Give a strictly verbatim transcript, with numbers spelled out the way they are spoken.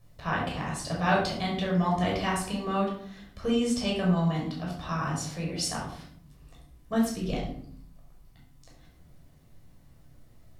podcast about to enter multitasking mode, please take a moment of pause for yourself. Let's begin.